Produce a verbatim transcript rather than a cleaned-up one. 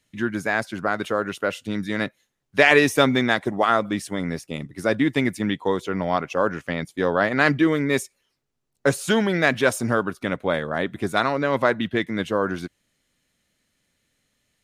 major disasters by the Chargers special teams unit, that is something that could wildly swing this game, because I do think it's going to be closer than a lot of Chargers fans feel, right? And I'm doing this assuming that Justin Herbert's going to play, right? Because I don't know if I'd be picking the Chargers.